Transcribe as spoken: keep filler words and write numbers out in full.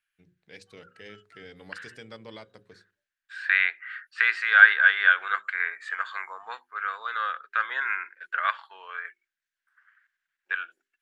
esto, que, que nomás te estén dando lata, pues. Sí, sí, sí, hay, hay algunos que se enojan con vos, pero bueno, también el trabajo de- del,